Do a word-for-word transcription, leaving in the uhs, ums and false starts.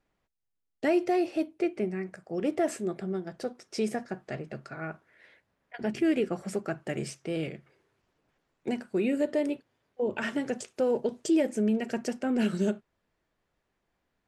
だいたい減っててなんかこう、レタスの玉がちょっと小さかったりとか、なんかキュウリが細かったりして、なんかこう夕方にこう、あ、なんかきっと大きいやつみんな買っちゃったんだろうな。